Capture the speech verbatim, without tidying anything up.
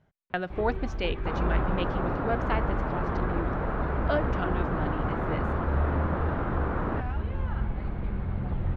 Now, the fourth mistake that you might be making with your website that's costing you a ton of money is this.